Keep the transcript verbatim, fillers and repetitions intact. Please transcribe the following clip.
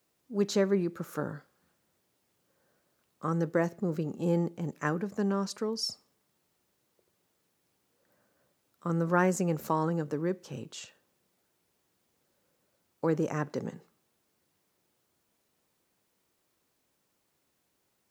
whichever you prefer. On the breath moving in and out of the nostrils, on the rising and falling of the rib cage, or the abdomen.